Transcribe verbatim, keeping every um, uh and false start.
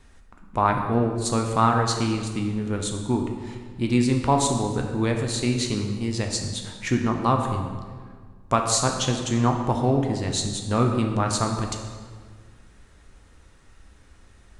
By all, so far as he is the universal good, it is impossible that whoever sees him in his essence should not love him, but such as do not behold his essence know him by some particular